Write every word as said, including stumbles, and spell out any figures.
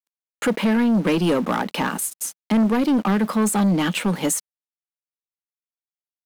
preparing radio broadcasts, and writing articles on natural history.